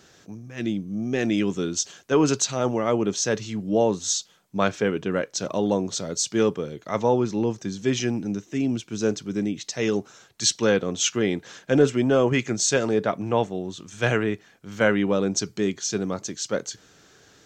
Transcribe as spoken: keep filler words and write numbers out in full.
many, many others. There was a time where I would have said he was my favourite director alongside Spielberg. I've always loved his vision and the themes presented within each tale displayed on screen. And as we know, he can certainly adapt novels very, very well into big cinematic spectacles.